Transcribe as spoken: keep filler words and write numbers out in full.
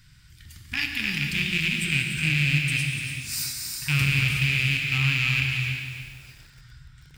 Back in the days of just town